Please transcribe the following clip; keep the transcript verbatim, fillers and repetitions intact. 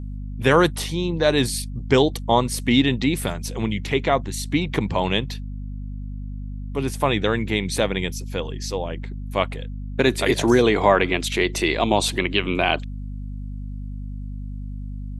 they're a team that is built on speed and defense. And when you take out the speed component, but it's funny, they're in game seven against the Phillies. So, like, fuck it. But it's, it's really hard against J T. I'm also going to give him that.